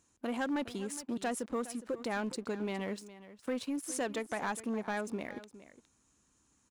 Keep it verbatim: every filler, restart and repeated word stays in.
But I held my peace, which I suppose he put down to good manners, for he changed the subject by asking if I was married.